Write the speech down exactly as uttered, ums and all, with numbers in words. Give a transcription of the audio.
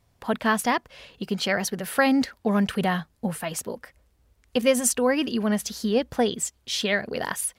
podcast app. You can share us with a friend or on Twitter or Facebook. If there's a story that you want us to hear, please share it with us.